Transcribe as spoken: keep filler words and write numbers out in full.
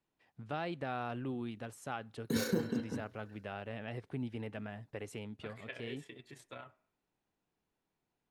Vai da lui, dal saggio che appunto ti saprà guidare, e quindi viene da me, per esempio, Ok, ok? sì, ci sta.